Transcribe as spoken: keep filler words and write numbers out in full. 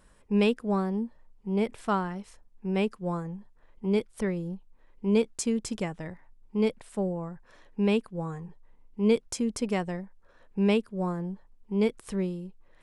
make one, knit five, make one, knit three, knit two together, knit four, make one, knit two together, make one, knit three,